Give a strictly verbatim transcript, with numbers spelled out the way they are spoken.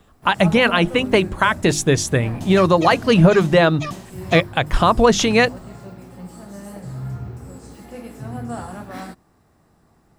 I, again, I think they practice this thing. You know, the likelihood of them a- accomplishing it.